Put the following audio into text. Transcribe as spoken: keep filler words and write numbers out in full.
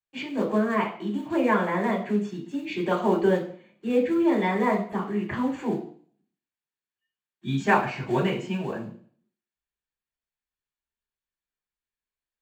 医生的关爱一定会让兰兰筑起坚实的后盾，也祝愿兰兰早日康复。以下是国内新闻。